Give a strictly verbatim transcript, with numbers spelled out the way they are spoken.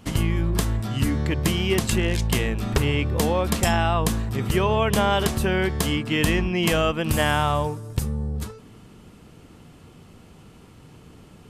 You, you could be a chicken, pig or cow. If you're not a turkey, get in the oven now.